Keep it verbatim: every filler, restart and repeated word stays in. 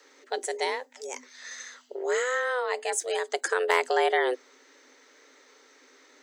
Put to death? Yeah. Wow, I guess we have to come back later and